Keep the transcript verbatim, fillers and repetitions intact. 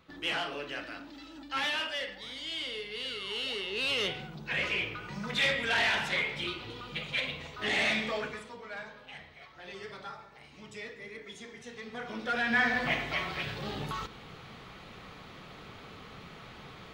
बेहाल हो जाता। आया सेठ जी। अरे मुझे बुलाया सेठ जी। तो और किसको बुलाया? पहले ये बता, मुझे तेरे पीछे पीछे दिन भर घूमता रहना है?